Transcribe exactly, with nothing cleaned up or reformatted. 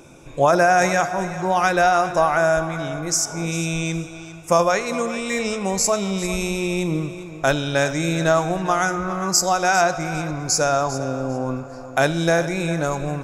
ولا يحض على طعام المسكين فويل للمصلين الذين هم عن صلاتهم ساهون الذين هم